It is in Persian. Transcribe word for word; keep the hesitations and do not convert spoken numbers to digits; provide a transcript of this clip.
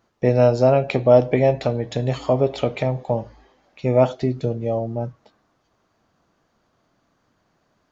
به نظرم که باید بگن تا میتونی خوابت را کم کن که وقتی دنیا اومد